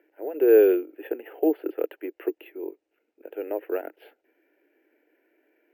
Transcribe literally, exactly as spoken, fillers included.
I wonder if any horses are to be procured that are not rats.